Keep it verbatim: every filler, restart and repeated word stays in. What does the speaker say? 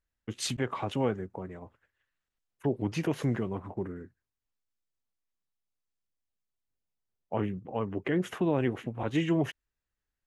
집에 가져와야 될 거 아니야. 그거 어디다 숨겨놔, 그거를. 아니, 아니, 뭐 갱스터도 아니고, 뭐 바지 좀,